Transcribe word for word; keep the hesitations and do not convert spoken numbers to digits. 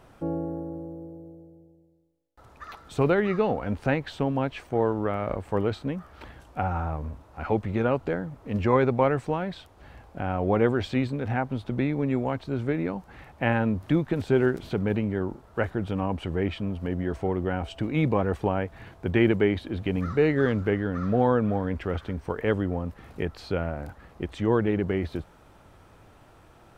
So there you go, and thanks so much for, uh, for listening. Um, I hope you get out there, enjoy the butterflies, uh, whatever season it happens to be when you watch this video, and do consider submitting your records and observations, maybe your photographs, to eButterfly. The database is getting bigger and bigger and more and more interesting for everyone. It's, uh, it's your database. It's